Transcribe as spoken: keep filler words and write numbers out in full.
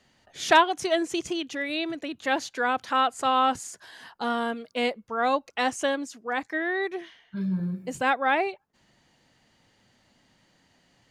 Shout out to N C T Dream. They just dropped Hot Sauce. Um, it broke S M's record. Mm-hmm. Is that right?